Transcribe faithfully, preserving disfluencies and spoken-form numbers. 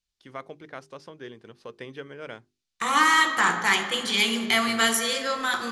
que vai complicar a situação dele, entendeu? Só tende a melhorar. Ah, tá, tá, entendi. É um invisível, uma,